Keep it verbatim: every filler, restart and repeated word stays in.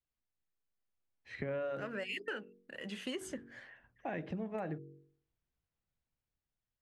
Tá Fica. vendo? É difícil? Ah, é que não vale.